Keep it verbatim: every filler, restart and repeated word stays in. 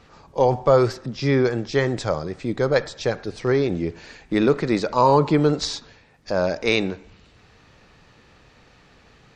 of both Jew and Gentile. If you go back to chapter three and you, you look at his arguments uh, in